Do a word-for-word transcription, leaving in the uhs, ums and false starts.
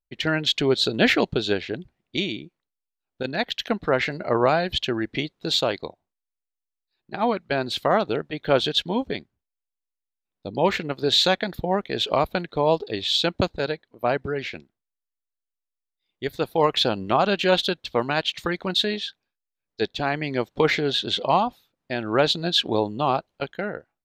returns to its initial position, E, the next compression arrives to repeat the cycle. Now it bends farther because it's moving. The motion of this second fork is often called a sympathetic vibration. If the forks are not adjusted for matched frequencies, the timing of pushes is off and resonance will not occur.